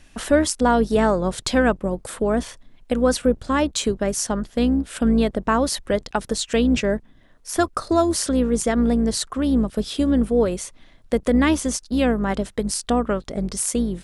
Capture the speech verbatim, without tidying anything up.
A first loud yell of terror broke forth. It was replied to by something from near the bowsprit of the stranger, so closely resembling the scream of a human voice that the nicest ear might have been startled and deceived.